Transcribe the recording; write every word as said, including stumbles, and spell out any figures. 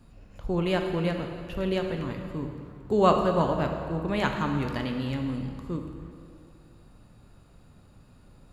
ครูเรียกครูเรียกแบบช่วยเรียกไปหน่อยคือกูอะเคยบอกว่าแบบกูก็ไม่อยากทำอยู่แต่ในนี้มึงคือ